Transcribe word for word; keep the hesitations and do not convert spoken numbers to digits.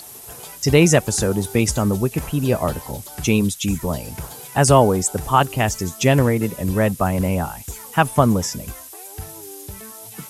Today's episode is based on the Wikipedia article, James G. Blaine. As always, the podcast is generated and read by an A I. Have fun listening.